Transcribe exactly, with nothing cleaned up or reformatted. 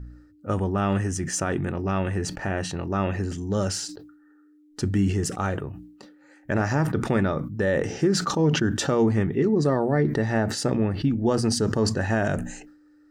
of allowing his excitement, allowing his passion, allowing his lust to be his idol. And I have to point out that his culture told him it was all right to have someone he wasn't supposed to have